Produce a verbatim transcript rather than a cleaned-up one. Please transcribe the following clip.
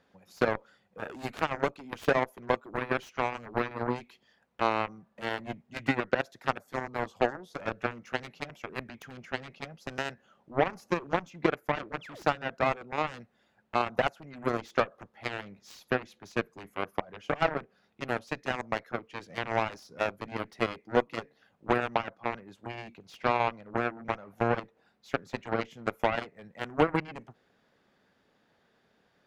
with. So uh, you kind of look at yourself and look at where you're strong and where you're weak, um, and you, you do your best to kind of fill in those holes uh, during training camps or in between training camps. And then once the, once you get a fight, once you sign that dotted line, um, that's when you really start preparing very specifically for a fighter. So I would, you know, sit down with my coaches, analyze uh, videotape, look at where my opponent is weak and strong, and where we want to avoid certain situations of the fight, and, and where we need to